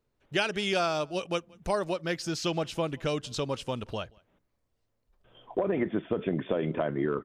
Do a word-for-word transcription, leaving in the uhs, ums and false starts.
Got to be uh, what, what part of what makes this so much fun to coach and so much fun to play. Well, I think it's just such an exciting time of year.